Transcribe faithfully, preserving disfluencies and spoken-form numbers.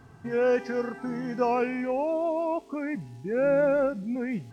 Ветер, ты далекой, бедный